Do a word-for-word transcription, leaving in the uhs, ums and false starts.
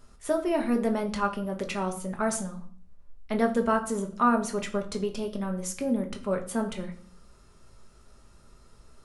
Sylvia heard the men talking of the Charleston arsenal, and of the boxes of arms which were to be taken on the schooner to Fort Sumter.